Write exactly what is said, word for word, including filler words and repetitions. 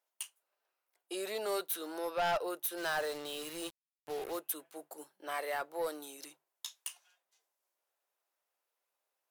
iri na otu mụbaa otu narị na iri bụ otu puku, narị abụọ na iri.